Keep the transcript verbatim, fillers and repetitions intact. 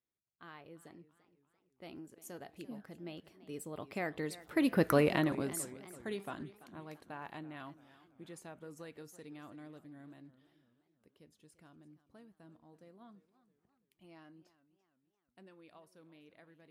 eyes and things so that people could make these little characters pretty quickly, and it was pretty fun. I liked that. And now we just have those Legos sitting out in our living room, and the kids just come and play with them all day long. And and then we also made everybody